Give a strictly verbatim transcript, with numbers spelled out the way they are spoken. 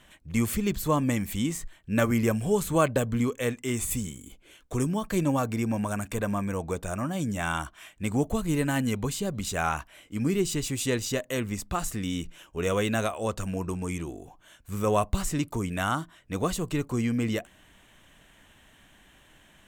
Dio Phillips wa Memphis na William Hoss wa W L A C. Kuri mwaka-ini wa ngiri ĩmwe magana kenda ma mĩrongo ĩtano na inya niguo kwagĩire na nyĩmbo cia mbica imwe iria cia social cia Elvis Presley uria wainaga o ta mũndũ mũirũ. Thutha wa Presley kũina nĩ gwacokire kwĩyumĩria